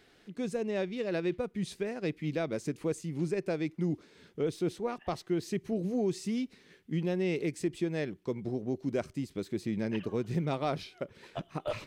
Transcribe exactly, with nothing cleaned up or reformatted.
quelques années à Vire, elle n'avait pas pu se faire. Et puis là, bah, cette fois-ci, vous êtes avec nous euh, ce soir parce que c'est pour vous aussi une année exceptionnelle, comme pour beaucoup d'artistes, parce que c'est une année de redémarrage